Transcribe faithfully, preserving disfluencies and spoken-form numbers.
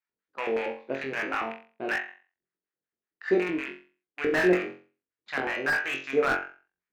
โกก็คือเรานั่นแหละขึ้นวันนั้นหนึ่งฉะนั้นนาตีคิดว่า